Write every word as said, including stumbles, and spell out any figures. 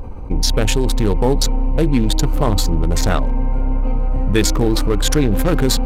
Special steel bolts are used to fasten the nacelle. This calls for extreme focus